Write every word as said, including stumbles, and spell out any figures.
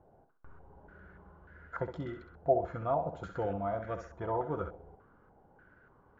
Хоккей, полуфинал от шестого мая двадцать первого года.